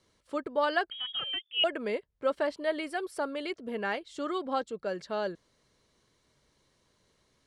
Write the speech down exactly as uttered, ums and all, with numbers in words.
फुटबॉलक कोडमे professionalism सम्मिलित भेनाय शुरू भऽ चुकल छल।